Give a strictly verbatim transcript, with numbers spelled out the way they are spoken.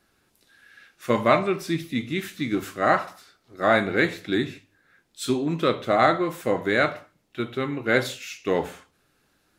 Verwandelt sich die giftige Fracht rein rechtlich zu unter Tage verwertetem Reststoff,